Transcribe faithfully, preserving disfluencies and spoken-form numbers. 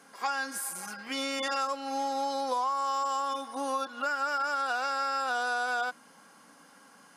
حسبي الله لا